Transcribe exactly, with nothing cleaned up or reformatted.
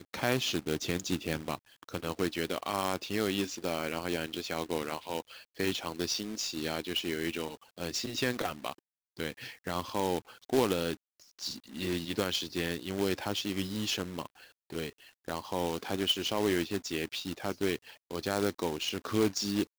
开始的前几天吧，可能会觉得啊挺有意思的，然后养一只小狗，然后非常的新奇啊，就是有一种呃新鲜感吧。对，然后过了一一段时间，因为他是一个医生嘛，对，然后他就是稍微有一些洁癖，他对我家的狗是柯基，